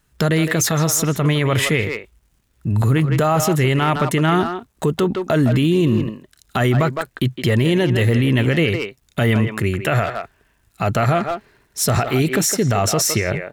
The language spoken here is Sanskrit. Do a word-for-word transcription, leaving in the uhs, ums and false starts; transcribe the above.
उत्तरैकसहस्रतमे वर्षे घुरिद्दाससेनापतिना कुतुब् अल् दीन् ऐबक् इत्यनेन देहलीनगरे अयं क्रीतः। अतः सः एकस्य दासस्य